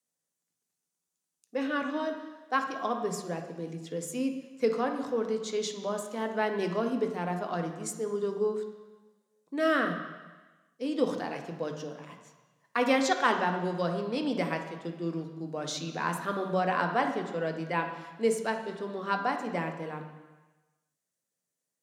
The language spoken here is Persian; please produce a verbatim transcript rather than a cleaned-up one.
به هر حال وقتی آب به صورت بلیت رسید تکانی خورده چشم باز کرد و نگاهی به طرف آریدیس نمود و گفت نه ای دخترک با جرأت، اگرچه قلبم گواهی نمی‌دهد که تو دروغگو باشی و از همان بار اول که تو را دیدم نسبت به تو محبتی در دلم